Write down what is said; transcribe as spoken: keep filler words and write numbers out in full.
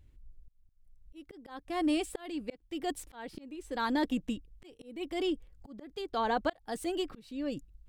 इक गाह्कै ने साढ़ी व्यक्तिगत सफारशें दी सराह्ना कीती ते एह्दे करी कुदरती तौरा पर असें गी खुशी होई।